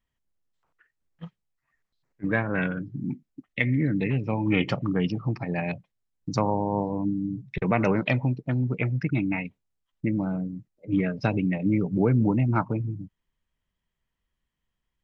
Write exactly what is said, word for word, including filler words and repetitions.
Thực ra là em nghĩ là đấy là do người chọn người chứ không phải là do kiểu ban đầu em em không em em không thích ngành này, nhưng mà vì là gia đình này như kiểu bố em muốn em học ấy.